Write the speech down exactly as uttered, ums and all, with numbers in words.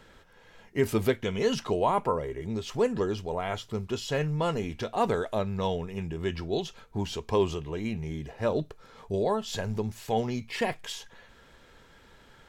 If the victim is cooperating, the swindlers will ask them to send money to other unknown individuals who supposedly need help, or send them phony checks.